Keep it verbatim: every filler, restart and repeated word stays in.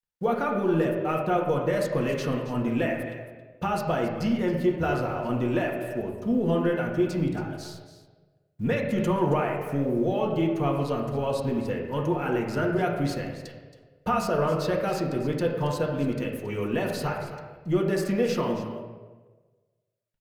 Waka go left after Goddess Collection on the left. Pass by D M K Plaza on the left for two hundred twenty meters. Make you turn right for World Gate Travels and Tours Limited onto Alexandria Crescent. Pass around Checkers Integrated Concept Limited for your left side. Your destination